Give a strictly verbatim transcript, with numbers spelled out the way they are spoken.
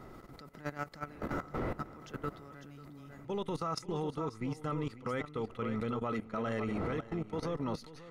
to prerátali na, na počet otvorených dní. Bolo to zásluhou dvoch významných projektov, ktorým venovali v galérii veľkú pozornosť.